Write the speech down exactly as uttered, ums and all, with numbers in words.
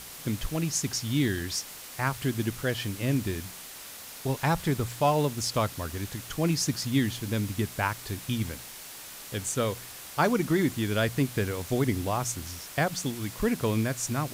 Some twenty-six years after the Depression ended, well, after the fall of the stock market, it took twenty-six years for them to get back to even. And so I would agree with you that I think that avoiding losses is absolutely critical, and that's not